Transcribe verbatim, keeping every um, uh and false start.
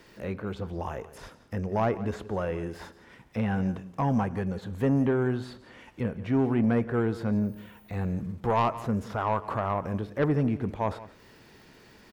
acres of lights and light displays and, oh my goodness, vendors, you know, jewelry makers and, and brats and sauerkraut and just everything you can possibly